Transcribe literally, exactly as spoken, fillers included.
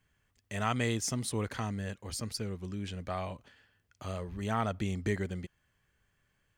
and I made some sort of comment or some sort of allusion about uh, Rihanna being bigger than